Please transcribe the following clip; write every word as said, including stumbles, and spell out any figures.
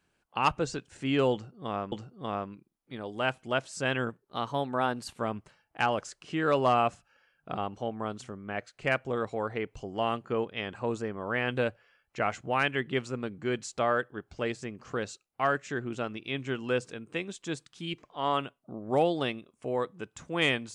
opposite field, um, um, you know, left left center uh, home runs from Alex Kirilloff, um, home runs from Max Kepler, Jorge Polanco, and Jose Miranda. Josh Winder gives them a good start, replacing Chris Archer, who's on the injured list, and things just keep on rolling for the Twins.